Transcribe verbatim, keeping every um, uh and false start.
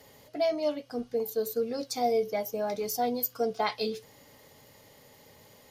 Este premio recompensó su lucha desde hace varios años contra el